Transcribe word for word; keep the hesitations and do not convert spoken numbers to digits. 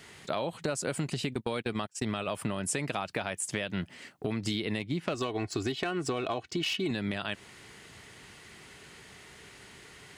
Auch das öffentliche Gebäude maximal auf neunzehn Grad geheizt werden. Um die Energieversorgung zu sichern, soll auch die Schiene mehr ein